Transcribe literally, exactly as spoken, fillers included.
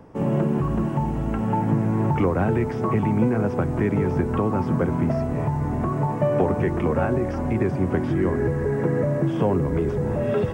Cloralex elimina las bacterias de toda superficie. Porque Cloralex y desinfección son lo mismo.